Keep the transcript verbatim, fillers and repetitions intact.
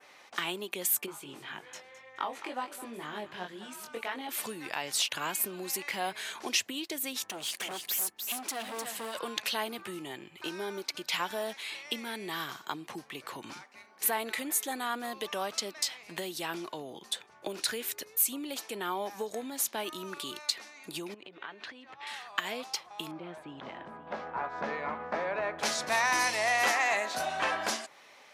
einiges gesehen hat. Aufgewachsen nahe Paris, begann er früh als Straßenmusiker und spielte sich durch Clubs, Hinterhöfe und kleine Bühnen, immer mit Gitarre, immer nah am Publikum. Sein Künstlername bedeutet The Young Old und trifft ziemlich genau, worum es bei ihm geht. Jung im Antrieb, alt in der Seele.